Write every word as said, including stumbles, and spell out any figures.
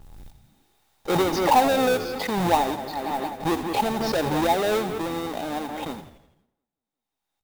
It is colorless to white with tints of yellow, green, and pink.